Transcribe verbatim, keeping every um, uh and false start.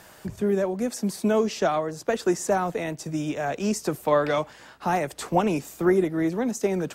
Through that, we'll give some snow showers, especially south and to the uh, east of Fargo. High of twenty-three degrees. We're going to stay in the